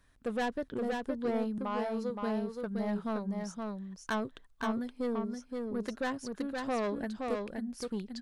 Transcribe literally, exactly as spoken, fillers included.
The rabbit led the way miles away from their homes, out on the hills where the grass grew tall and thick and sweet.